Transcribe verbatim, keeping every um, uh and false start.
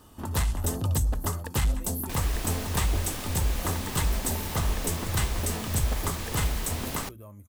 جدا میکنه.